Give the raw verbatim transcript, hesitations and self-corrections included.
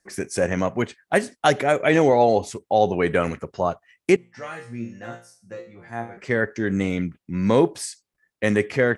that set him up, which I just like. I, I know we're all all the way done with the plot. It drives me nuts that you have a character named Mopes and a character